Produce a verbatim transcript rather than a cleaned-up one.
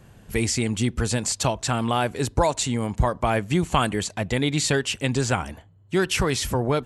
A C M G Presents Talk Time Live is brought to you in part by Viewfinder's Identity Search and Design, your choice for web